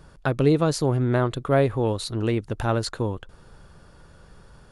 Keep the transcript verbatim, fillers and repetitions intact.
I believe I saw him mount a grey horse and leave the palace court.